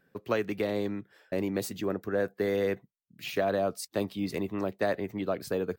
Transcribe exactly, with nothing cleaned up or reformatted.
played the game, any message you want to put out there, shout outs, thank yous, anything like that, anything you'd like to say to the